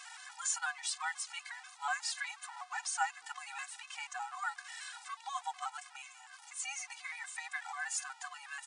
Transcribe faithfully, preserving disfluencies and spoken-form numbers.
Listen on your smart speaker, live stream from our website at W F P K dot org. From Louisville Public Media, it's easy to hear your favorite artist on W F